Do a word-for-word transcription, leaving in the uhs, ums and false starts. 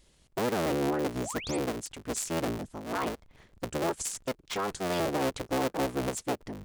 Ordering one of his attendants to precede him with a light, the dwarf skipped jauntily away to gloat over his victim.